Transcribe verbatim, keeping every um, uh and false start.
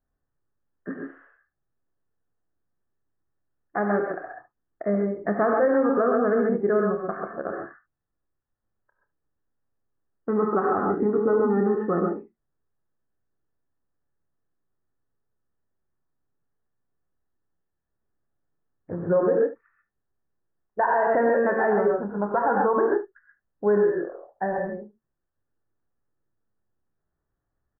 انا آه، اسعد دايما بتلخبط ما بين الجزيره والمصلحه بصراحه. المصلحه، الاثنين بتلخبط ما بينهم شويه. الظابط. لا، كان كان ايوه كان في المصلحه الظابط. وال آه،